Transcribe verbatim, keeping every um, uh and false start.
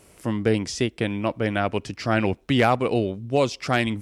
from being sick and not being able to train, or be able, or was training